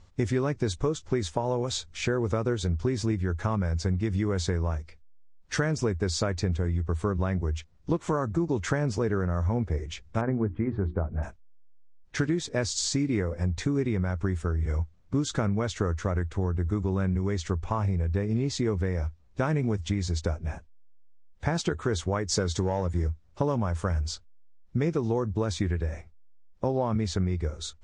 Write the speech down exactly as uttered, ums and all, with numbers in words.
If you like this post, please follow us, share with others, and please leave your comments and give us a like. Translate this site into your preferred language. Look for our Google Translator in our homepage, dining with jesus dot net. Traduce este sitio en tu idioma preferido. Busca nuestro traductor de Google en nuestra página de inicio vea, dining with jesus dot net. Pastor Chris White says to all of you, hello my friends. May the Lord bless you today. Hola mis amigos.